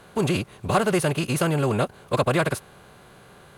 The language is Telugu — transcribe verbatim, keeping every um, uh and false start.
పుంజి భారతదేశానికి ఈశాన్యంలో ఉన్న ఒక పర్యాటక